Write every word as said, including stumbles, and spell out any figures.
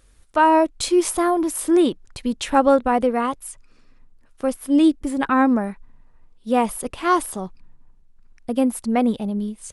far too sound asleep to be troubled by the rats, for sleep is an armor, yes, a castle, against many enemies.